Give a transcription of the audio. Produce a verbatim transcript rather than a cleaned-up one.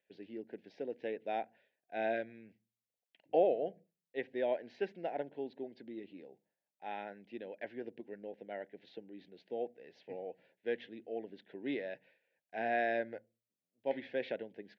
because the heel could facilitate that. Um, or if they are insisting that Adam Cole's going to be a heel, and you know every other booker in North America for some reason has thought this for virtually all of his career, um, Bobby Fish I don't think is